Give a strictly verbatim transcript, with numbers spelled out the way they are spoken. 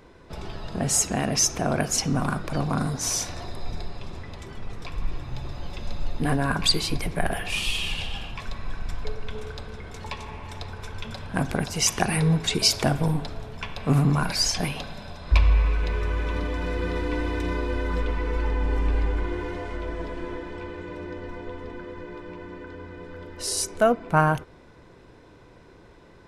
ve své restauraci Malá Provence na nábřeží de Belge naproti starému přístavu v Marseille. Stopa.